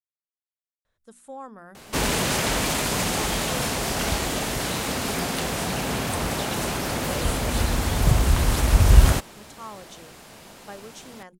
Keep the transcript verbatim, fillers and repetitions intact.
The former metology, by which he meant